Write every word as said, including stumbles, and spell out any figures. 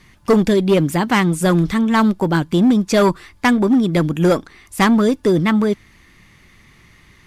Cùng thời điểm giá vàng dòng Thăng Long của Bảo Tín Minh Châu tăng bốn mươi nghìn đồng một lượng, giá mới từ năm mươi